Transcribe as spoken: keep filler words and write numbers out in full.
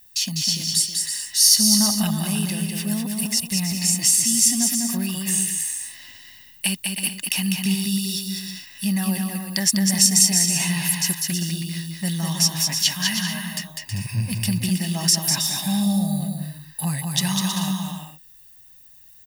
Sooner or later will experience a season of grief. It, it, it can be, you know, it doesn't necessarily have to be the loss of a child. It can be the loss of a home or a job.